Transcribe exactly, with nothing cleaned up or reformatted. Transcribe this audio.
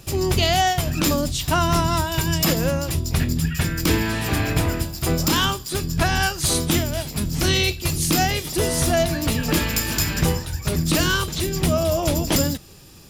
get much higher. Out to pasture, I think it's safe to say, time to open